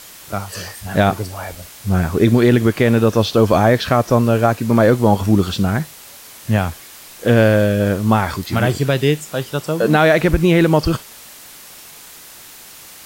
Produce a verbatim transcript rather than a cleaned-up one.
praten. Ja, ja. Ik het wel hebben. Maar goed, ik moet eerlijk bekennen dat als het over Ajax gaat, dan uh, raak je bij mij ook wel een gevoelige snaar. Ja. Uh, maar goed. Maar had je bij dit, had je dat ook? Uh, nou ja, ik heb het niet helemaal terug